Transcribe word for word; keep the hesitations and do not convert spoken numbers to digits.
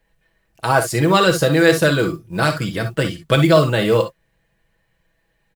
ఆ సినిమాలో సన్నివేశాలు నాకు ఎంత ఇబ్బందిగా ఉన్నాయో.